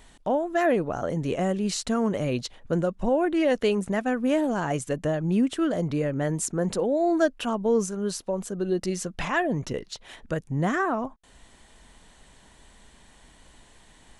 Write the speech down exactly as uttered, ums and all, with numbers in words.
All very well in the early Stone Age, when the poor dear things never realized that their mutual endearments meant all the troubles and responsibilities of parentage. But now...